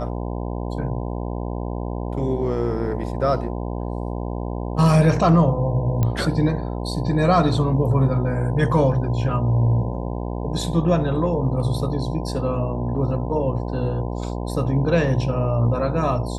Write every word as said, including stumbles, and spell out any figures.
Sì. Tu eh, visitati? Ah, in realtà no, questi itine- questi itinerari sono un po' fuori dalle mie corde, diciamo. Ho vissuto due anni a Londra, sono stato in Svizzera due o tre volte, sono stato in Grecia da ragazzo.